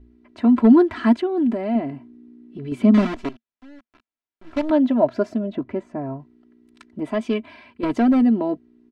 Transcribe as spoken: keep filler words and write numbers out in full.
전 봄은 다 좋은데 이 미세먼지 그것만 좀 없었으면 좋겠어요. 근데 사실 예전에는 뭐